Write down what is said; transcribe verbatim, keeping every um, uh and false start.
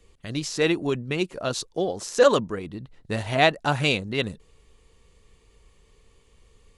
and he said it would make us all celebrated that had a hand in it.